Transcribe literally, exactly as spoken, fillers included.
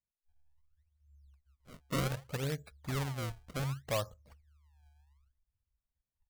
Трек первый, контакт.